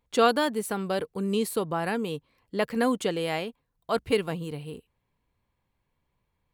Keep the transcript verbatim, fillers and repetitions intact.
چودہ دسمبر انیس سو بارہ میں لکھنؤ چلے آئے اور پھر وہیں رہے ۔